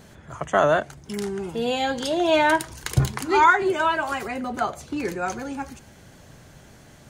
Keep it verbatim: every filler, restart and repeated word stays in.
I'll try that. Mm. Hell yeah. I already know I don't like rainbow belts here. Do I really have to?